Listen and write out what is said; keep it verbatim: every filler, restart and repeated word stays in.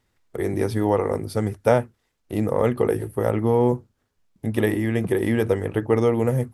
Hoy en día sigo valorando esa amistad. Y no, el colegio fue algo increíble, increíble. También recuerdo algunas